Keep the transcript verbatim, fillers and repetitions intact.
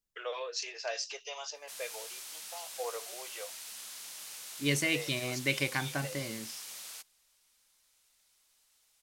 Lo, sí, ¿sabes qué tema se me pegó ahorita? Orgullo. ¿Y ese de quién, de qué cantante es?